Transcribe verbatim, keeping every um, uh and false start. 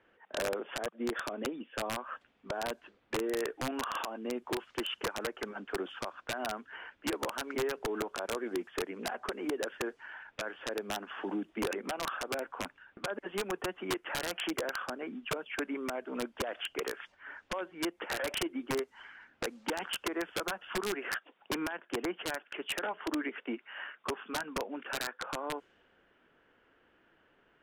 فردی خانه‌ای ساخت، بعد به اون خانه گفتش که حالا که من تو رو ساختم بیا با هم یه قول و قراری بگذاریم، نکنه یه دفعه بر سر من فرود بیاری، منو خبر کن. بعد از یه مدتی یه ترکی در خانه ایجاد شد، این مرد اونو گچ گرفت، باز یه ترک دیگه و گچ گرفت و بعد فرو ریخت. این مرد گله کرد که چرا فرو ریختی؟ گفت من با اون ترک ها